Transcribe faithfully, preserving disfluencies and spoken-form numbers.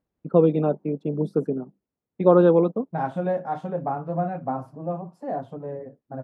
ঠিক হবে কিনা আর কি বুঝতেছি না। কি করা যায় বলো তো? না আসলে আসলে বান্দরবানের বাসগুলো হচ্ছে আসলে মানে